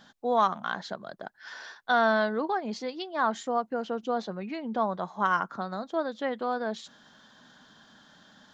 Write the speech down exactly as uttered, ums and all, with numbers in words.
忘啊什么的。嗯，如果你是硬要说，比如说做什么运动的话，可能做的最多的是